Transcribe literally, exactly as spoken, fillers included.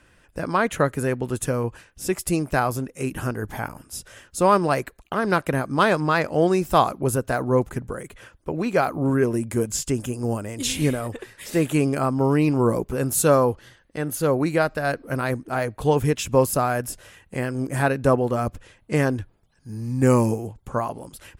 that my truck is able to tow sixteen thousand eight hundred pounds. So I'm like, I'm not going to have, my, my only thought was that that rope could break, but we got really good stinking one inch, you know, stinking uh, marine rope. And so, and so we got that, and I, I clove hitched both sides and had it doubled up, and no problems.